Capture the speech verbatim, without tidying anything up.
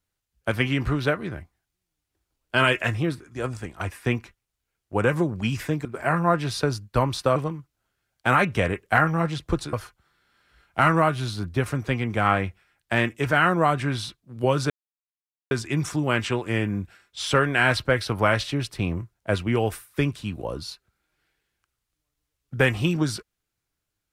I think he improves everything. And I and here's the other thing. I think whatever we think of, Aaron Rodgers says dumb stuff of him, and I get it. Aaron Rodgers puts it off. Aaron Rodgers is a different thinking guy. And if Aaron Rodgers was as influential in certain aspects of last year's team, as we all think he was, then he was